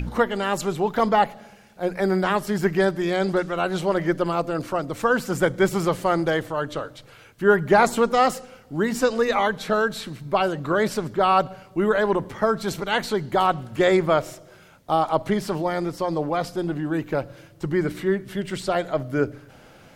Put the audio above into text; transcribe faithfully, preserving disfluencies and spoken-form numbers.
Quick announcements. We'll come back and, and announce these again at the end, but, but I just want to get them out there in front. The first is that this is a fun day for our church. If you're a guest with us, recently our church, by the grace of God, we were able to purchase, but actually God gave us uh, a piece of land that's on the west end of Eureka to be the fu- future site of the